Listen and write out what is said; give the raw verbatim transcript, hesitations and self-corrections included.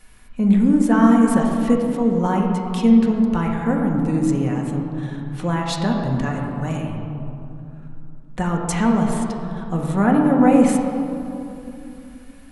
in whose eyes a fitful light, kindled by her enthusiasm, flashed up and died away. Thou tellest of running a race